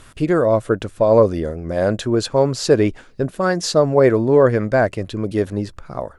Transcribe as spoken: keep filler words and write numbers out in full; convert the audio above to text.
Peter offered to follow the young man to his home city and find some way to lure him back into McGivney's power.